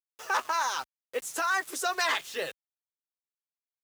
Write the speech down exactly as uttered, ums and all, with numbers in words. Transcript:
Ha ha! It's time for some action!